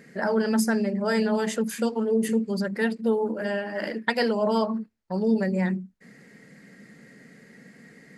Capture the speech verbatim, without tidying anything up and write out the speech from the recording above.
الأول مثلا من الهواية إن هو يشوف شغله ويشوف مذاكرته، آه، الحاجة اللي وراه عموما يعني.